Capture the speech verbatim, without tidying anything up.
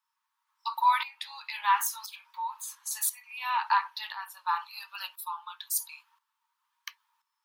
According to Erasso's reports, Cecilia acted as a valuable informer to Spain.